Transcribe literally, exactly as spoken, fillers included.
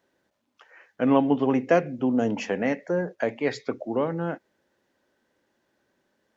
En la modalitat d'una enxaneta, aquesta corona